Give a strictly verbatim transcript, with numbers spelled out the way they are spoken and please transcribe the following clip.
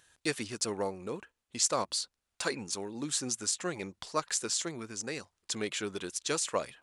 If he hits a wrong note, he stops, tightens or loosens the string and plucks the string with his nail to make sure that it's just right.